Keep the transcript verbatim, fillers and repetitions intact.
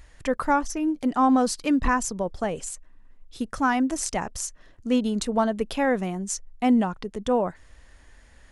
After crossing an almost impassable place, he climbed the steps leading to one of the caravans and knocked at the door.